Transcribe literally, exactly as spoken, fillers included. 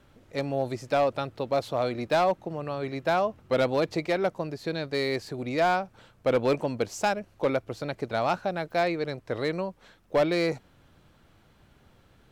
Hemos visitado tanto pasos habilitados como no habilitados para poder chequear las condiciones de seguridad, para poder conversar con las personas que trabajan acá y ver en terreno cuál es